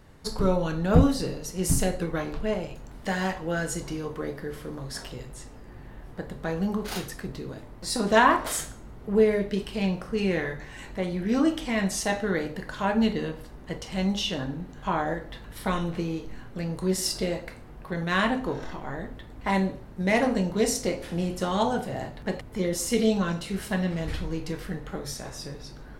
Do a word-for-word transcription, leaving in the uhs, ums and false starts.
grow on noses is said the right way. That was a deal breaker for most kids. But the bilingual kids could do it. So that's where it became clear that you really can separate the cognitive attention part from the linguistic grammatical part. And metalinguistic needs all of it, but they're sitting on two fundamentally different processors.